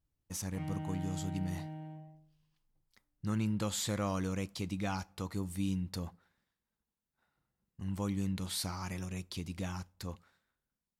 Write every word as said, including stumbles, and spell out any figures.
sarebbe orgoglioso di me. Non indosserò le orecchie di gatto che ho vinto. Non voglio indossare le orecchie di gatto.